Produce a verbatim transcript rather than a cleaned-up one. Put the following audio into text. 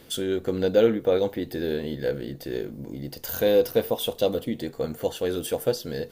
Parce que comme Nadal, lui par exemple, il était, il avait été, il était très très fort sur terre battue, il était quand même fort sur les autres surfaces, mais